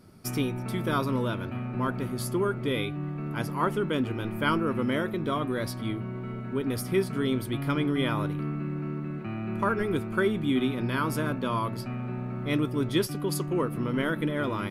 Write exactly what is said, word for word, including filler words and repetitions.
sixteenth, two thousand eleven marked a historic day as Arthur Benjamin, founder of American Dog Rescue, witnessed his dreams becoming reality. Partnering with Prairie Beauty and Now Zad Dogs, and with logistical support from American Airlines,